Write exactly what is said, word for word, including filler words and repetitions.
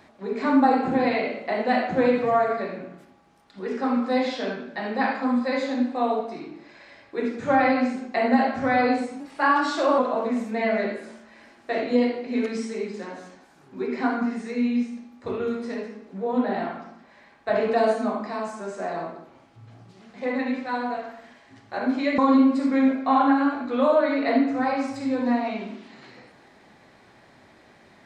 We come by prayer, and that prayer broken. With confession, and that confession faulty. With praise, and that praise far short of his merits, but yet he receives us. We come diseased, polluted, worn out, but he does not cast us out. Heavenly Father, I'm here morning to bring honour, glory and praise to your name.